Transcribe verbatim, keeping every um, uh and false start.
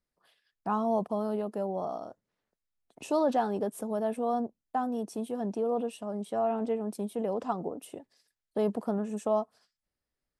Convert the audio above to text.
然后我朋友就给我说了这样的一个词汇，他说，当你情绪很低落的时候，你需要让这种情绪流淌过去，所以不可能是说